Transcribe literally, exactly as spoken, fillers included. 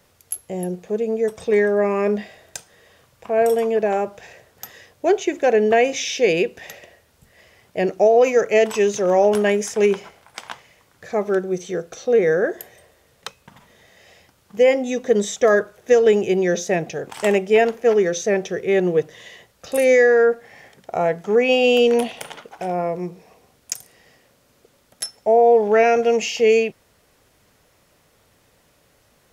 and putting your clear on, piling it up. Once you've got a nice shape and all your edges are all nicely covered with your clear, then you can start filling in your center. And again, fill your center in with clear, uh, green, um, all random shape.